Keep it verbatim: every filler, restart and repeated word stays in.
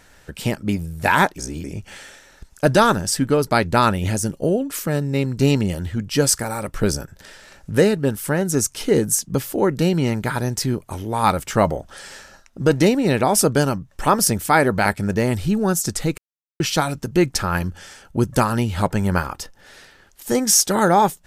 It can't be that easy. Adonis, who goes by Donnie, has an old friend named Damien who just got out of prison. They had been friends as kids before Damien got into a lot of trouble. But Damien had also been a promising fighter back in the day, and he wants to take a shot at the big time with Donnie helping him out. Things start off